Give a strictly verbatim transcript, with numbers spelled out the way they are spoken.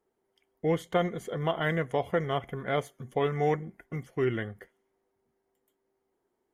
Ostern ist immer eine Woche nach dem ersten Vollmond im Frühling.